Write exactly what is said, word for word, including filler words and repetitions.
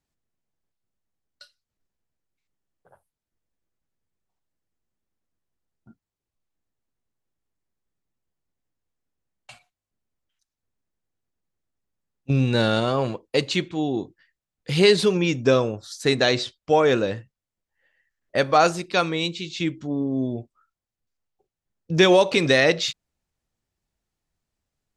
Não, é tipo, resumidão, sem dar spoiler, é basicamente tipo The Walking Dead.